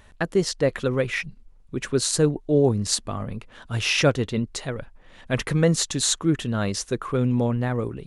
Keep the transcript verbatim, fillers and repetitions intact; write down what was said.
At this declaration, which was so awe-inspiring, I shuddered in terror, and commenced to scrutinize the crone more narrowly.